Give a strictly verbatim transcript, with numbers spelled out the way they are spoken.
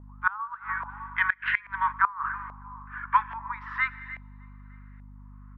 value in the kingdom of God. But what we seek